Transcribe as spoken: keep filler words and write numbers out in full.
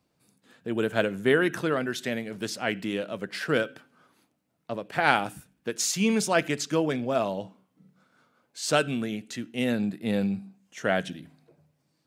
They would have had a very clear understanding of this idea of a trip, of a path that seems like it's going well, suddenly to end in tragedy.